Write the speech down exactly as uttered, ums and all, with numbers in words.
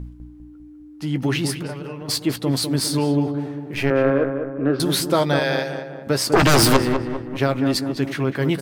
té boží spravedlnosti v tom smyslu, že nezůstane bez odezvy žádný skutek člověka, nic